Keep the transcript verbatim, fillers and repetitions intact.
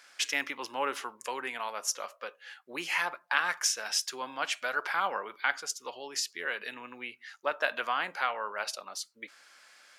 understand people's motive for voting and all that stuff, but we have access to a much better power. We have access to the Holy Spirit. And when we let that divine power rest on us, we